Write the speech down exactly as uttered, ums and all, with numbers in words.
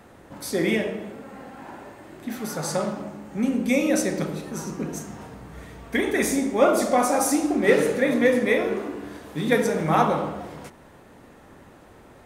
O que seria? Que frustração. Ninguém aceitou Jesus. trinta e cinco anos, se passar cinco meses, três meses e meio, a gente já desanimava.